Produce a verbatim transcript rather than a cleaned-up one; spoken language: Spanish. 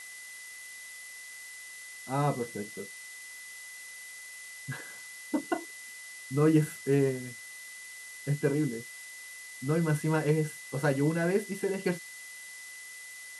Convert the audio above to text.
Ah, perfecto. No, y es, eh, es terrible. No, y más encima es, o sea, yo una vez hice el ejercicio